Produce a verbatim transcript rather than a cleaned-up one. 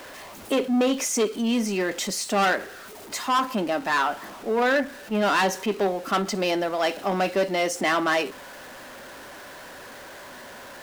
it makes it easier to start talking about. Or, you know, as people will come to me and they're like, oh my goodness, now my